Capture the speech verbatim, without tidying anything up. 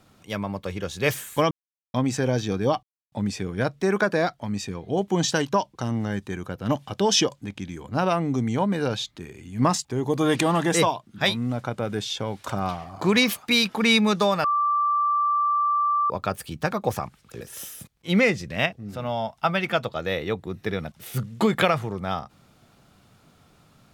山本博です。このお店ラジオではお店をやっている方やお店をオープンしたいと考えている方の後押しをできるような番組を目指しています。ということで今日のゲスト、はい、どんな方でしょうか。クリスピークリームドーナツ若槻貴子さんです。イメージね、うん、そのアメリカとかでよく売ってるようなすっごいカラフルな